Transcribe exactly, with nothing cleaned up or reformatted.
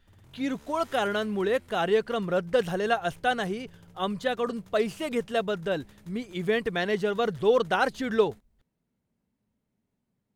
किरकोळ कारणांमुळे कार्यक्रम रद्द झालेला असतानाही आमच्याकडून पैसे घेतल्याबद्दल मी इव्हेंट मॅनेजरवर जोरदार चिडलो.